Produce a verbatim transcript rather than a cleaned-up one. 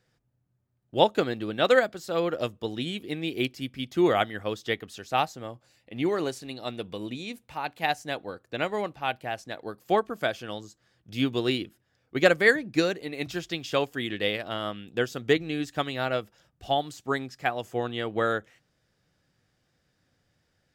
Welcome into another episode of Believe in the A T P Tour. I'm your host, Jacob Sersasimo, and you are listening on the Believe Podcast Network, the number one podcast network for professionals. Do you believe? We got a very good and interesting show for you today. Um, there's some big news coming out of Palm Springs, California, where